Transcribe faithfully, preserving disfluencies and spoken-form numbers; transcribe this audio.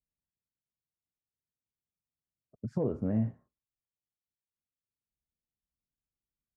そうですね。